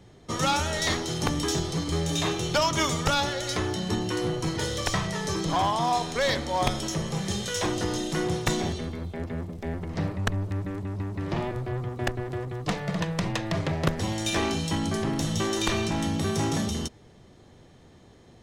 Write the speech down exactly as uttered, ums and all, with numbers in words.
Right, don't do right. Oh, play it, boy.